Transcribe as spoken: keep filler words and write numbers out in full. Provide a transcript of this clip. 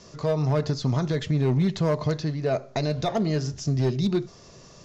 Willkommen heute zum Handwerksschmiede Real Talk. Heute wieder eine Dame hier sitzen, die liebe